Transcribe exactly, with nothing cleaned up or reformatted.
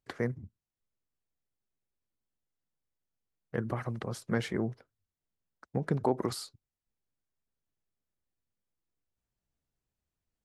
فين؟ البحر المتوسط، ماشي قول. ممكن قبرص.